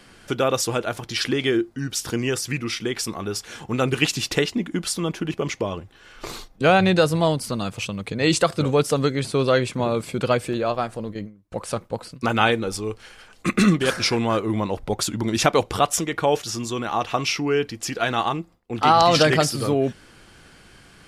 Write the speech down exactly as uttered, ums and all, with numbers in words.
Für da, dass du halt einfach die Schläge übst, trainierst, wie du schlägst und alles. Und dann richtig Technik übst du natürlich beim Sparring. Ja, nee, da sind wir uns dann einfach schon okay. Nee, ich dachte, ja. du wolltest dann wirklich so, sag ich mal, für drei, vier Jahre einfach nur gegen Boxsack boxen. Nein, nein, also wir hatten schon mal irgendwann auch Boxübungen. Ich habe ja auch Pratzen gekauft, das sind so eine Art Handschuhe, die zieht einer an und gegen ah, die und dann kannst du dann. so